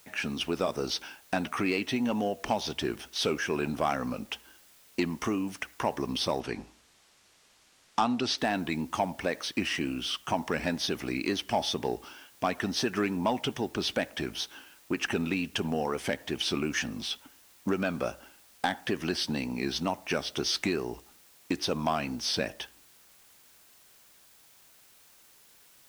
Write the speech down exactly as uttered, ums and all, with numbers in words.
connections with others and creating a more positive social environment. Improved problem solving. Understanding complex issues comprehensively is possible by considering multiple perspectives, which can lead to more effective solutions. Remember, active listening is not just a skill, it's a mindset.